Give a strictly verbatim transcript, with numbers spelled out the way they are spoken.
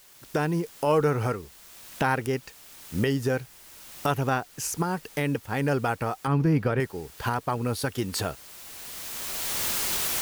तानी अर्डरहरू target, major अथवा स्मार्ट एन्ड फाइनलबाट आउँदै गरेको थाहा पाउन सकिन्छ।